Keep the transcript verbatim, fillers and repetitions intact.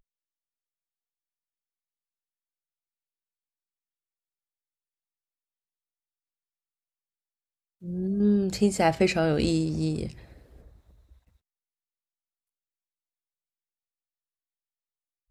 嗯，听起来非常有意义。